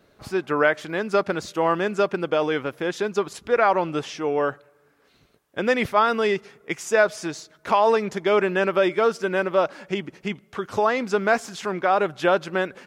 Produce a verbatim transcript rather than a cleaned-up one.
opposite direction, ends up in a storm, ends up in the belly of a fish, ends up spit out on the shore. And then he finally accepts his calling to go to Nineveh. He goes to Nineveh. He, he proclaims a message from God of judgment.